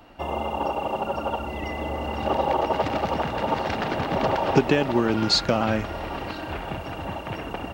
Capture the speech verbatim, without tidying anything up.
The dead were in the sky.